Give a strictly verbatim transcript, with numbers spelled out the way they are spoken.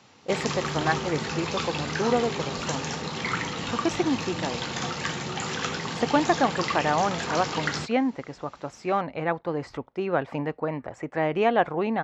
ese personaje descrito como duro de corazón. ¿Pero qué significa eso? Se cuenta que aunque el faraón estaba consciente que su actuación era autodestructiva al fin de cuentas y traería la ruina